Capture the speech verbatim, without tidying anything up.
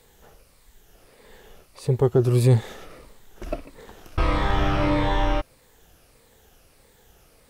Всем пока, друзья.